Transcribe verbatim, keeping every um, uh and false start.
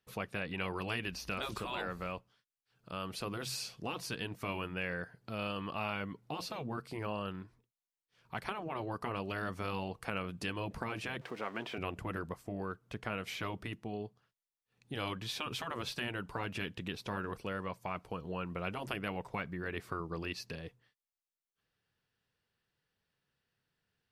like that, you know, related stuff oh, cool. to Laravel. Um, so there's lots of info in there. Um, I'm also working on, I kind of want to work on a Laravel kind of demo project, which I mentioned on Twitter before, to kind of show people, you know, just sort of a standard project to get started with Laravel five point one, but I don't think that will quite be ready for release day.